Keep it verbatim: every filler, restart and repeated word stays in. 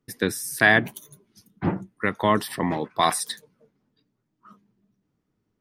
is the sad records from our past.